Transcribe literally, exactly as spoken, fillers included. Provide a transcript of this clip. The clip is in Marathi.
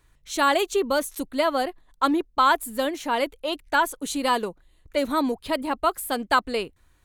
शाळेची बस चुकल्यावर आम्ही पाच जण शाळेत एक तास उशिरा आलो तेव्हा मुख्याध्यापक संतापले.